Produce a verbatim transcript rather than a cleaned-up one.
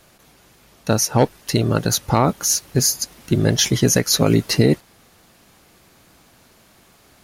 Das Hauptthema des Parks ist die menschliche Sexualität.